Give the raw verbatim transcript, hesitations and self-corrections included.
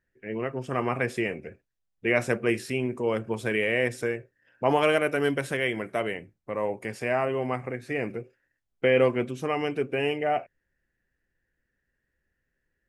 en una consola más reciente. Dígase Play cinco, Xbox Series S. Vamos a agregarle también P C Gamer, está bien, pero que sea algo más reciente, pero que tú solamente tengas